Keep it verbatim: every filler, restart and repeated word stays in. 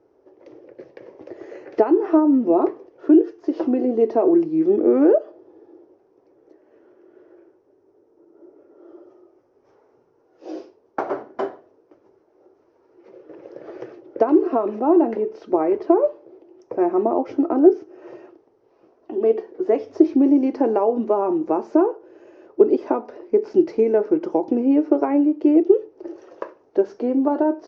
Dann haben wir fünfzig Milliliter Olivenöl. Dann haben wir, dann geht es weiter, da haben wir auch schon alles, mit sechzig Milliliter lauwarmem Wasser. Und ich habe jetzt einen Teelöffel Trockenhefe reingegeben. Das geben wir dazu.